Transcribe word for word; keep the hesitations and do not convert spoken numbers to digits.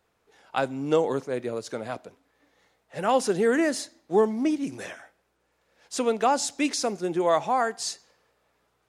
I have no earthly idea how that's going to happen. And all of a sudden, here it is. We're meeting there. So when God speaks something to our hearts,